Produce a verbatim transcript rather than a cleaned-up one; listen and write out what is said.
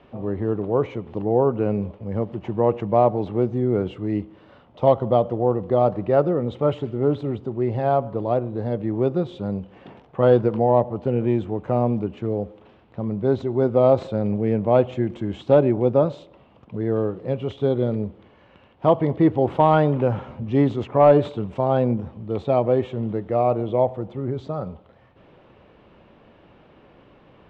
We're here to worship the Lord, and we hope that you brought your Bibles with you as we talk about the Word of God together, and especially the visitors that we have. Delighted to have you with us, and pray that more opportunities will come, that you'll come and visit with us, and we invite you to study with us. We are interested in helping people find Jesus Christ and find the salvation that God has offered through His Son.